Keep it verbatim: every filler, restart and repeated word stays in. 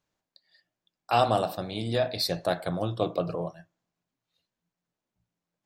Ama la famiglia e si attacca molto al padrone.